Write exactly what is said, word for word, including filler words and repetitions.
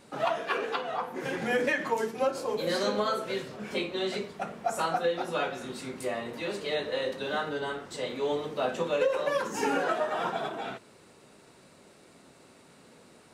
Nereye koydular sonra? İnanılmaz bir teknolojik santralimiz var bizim çünkü yani. Diyoruz ki evet, evet dönem dönem şey yoğunluklar çok hareket almışız.